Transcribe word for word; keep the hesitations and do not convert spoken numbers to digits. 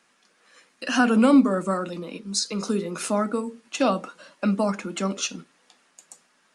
It had a number of early names, including Fargo, Chubb, and Bartow Junction.